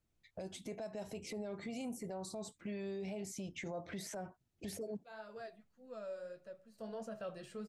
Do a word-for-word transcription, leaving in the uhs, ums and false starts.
Euh, tu t'es pas perfectionné en cuisine, c'est dans le sens plus healthy, tu vois, plus sain. Plus sain. Bah ouais, du coup, euh, t'as plus tendance à faire des choses